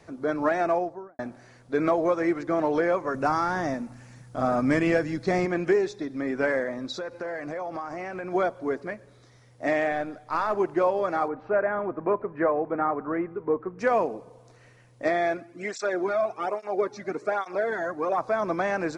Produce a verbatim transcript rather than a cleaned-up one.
and been ran over and didn't know whether he was going to live or die. And uh, many of you came and visited me there and sat there and held my hand and wept with me. And I would go and I would sit down with the book of Job and I would read the book of Job. And you say, well, I don't know what you could have found there. Well, I found a man as